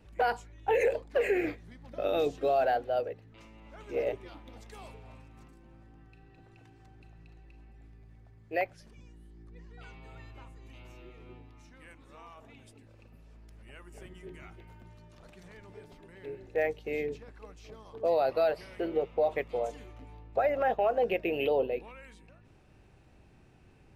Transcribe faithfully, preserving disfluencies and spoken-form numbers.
Oh god, I love it. Yeah. Next. Everything you got. I can handle this from here. Thank you. Oh, I got a silver pocket watch. Why is my Honda getting low? Like,